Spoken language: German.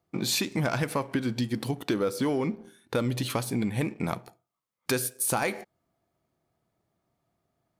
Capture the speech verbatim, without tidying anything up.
schick mir einfach bitte die gedruckte Version, damit ich was in den Händen habe. Das zeigt